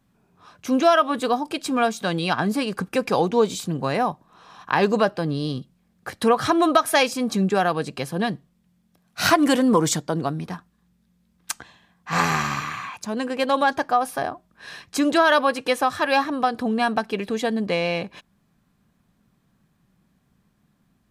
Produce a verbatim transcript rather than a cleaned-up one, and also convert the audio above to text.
중조할아버지가 헛기침을 하시더니 안색이 급격히 어두워지시는 거예요. 알고 봤더니 그토록 한문 박사이신 증조할아버지께서는 한글은 모르셨던 겁니다. 아, 저는 그게 너무 안타까웠어요. 증조할아버지께서 하루에 한 번 동네 한 바퀴를 도셨는데